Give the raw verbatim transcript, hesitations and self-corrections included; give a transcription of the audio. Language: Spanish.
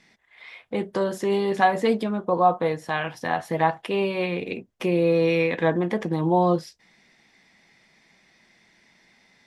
Entonces, a veces yo me pongo a pensar, o sea, ¿será que, que realmente tenemos